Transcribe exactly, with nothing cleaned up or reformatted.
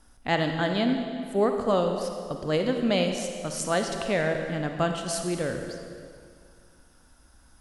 Add an onion, four cloves, a blade of mace, a sliced carrot, and a bunch of sweet herbs.